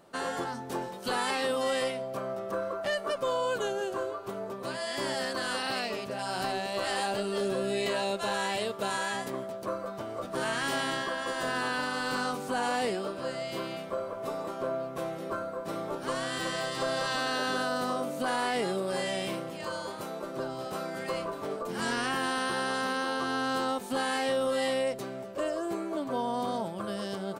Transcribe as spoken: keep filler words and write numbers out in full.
fly away in the morning when I die. Hallelujah, bye bye. I'll fly away. I'll fly away. I'll fly away in the morning.